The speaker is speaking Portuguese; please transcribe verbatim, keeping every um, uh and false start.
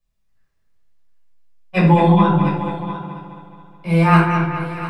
É bom, é bom. É,